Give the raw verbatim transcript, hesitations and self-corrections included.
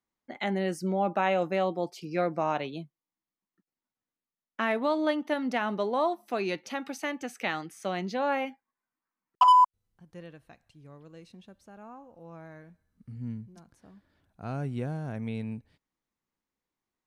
and it is more bioavailable to your body. I will link them down below for your ten percent discount, so enjoy. Did it affect your relationships at all, or mm-hmm. not so? Uh, yeah, I mean,